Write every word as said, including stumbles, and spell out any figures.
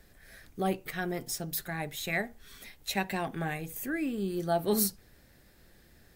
Like, comment, subscribe, share. Check out my three levels